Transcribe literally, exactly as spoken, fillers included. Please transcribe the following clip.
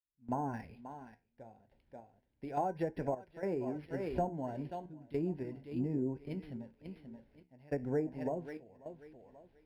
my, my God, God. The object of our praise is someone who David knew intimately and had a great love for.